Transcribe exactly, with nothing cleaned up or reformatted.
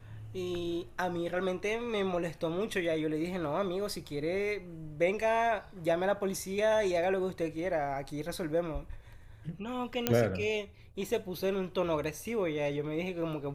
Y a mí realmente me molestó mucho ya. Yo le dije, no, amigo, si quiere, venga, llame a la policía y haga lo que usted quiera. Aquí resolvemos. No, que no sé Claro. qué. Y se puso en un tono agresivo ya. Yo me dije como que,